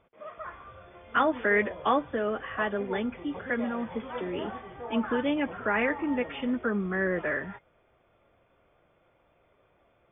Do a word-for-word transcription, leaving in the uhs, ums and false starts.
Alford also had a lengthy criminal history, including a prior conviction for murder.